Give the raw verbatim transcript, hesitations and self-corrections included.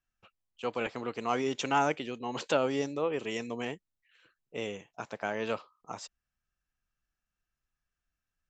Yo, por ejemplo, que no había dicho nada, que yo no me estaba viendo y riéndome, eh, hasta cagué yo. Así